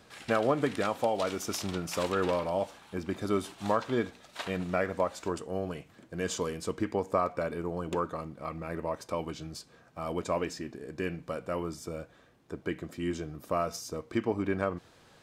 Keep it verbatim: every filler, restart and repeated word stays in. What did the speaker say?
Now, one big downfall why this system didn't sell very well at all is because it was marketed in Magnavox stores only initially, and so people thought that it would only work on, on Magnavox televisions, uh, which obviously it, it didn't, but that was uh, the big confusion and fuss. So people who didn't have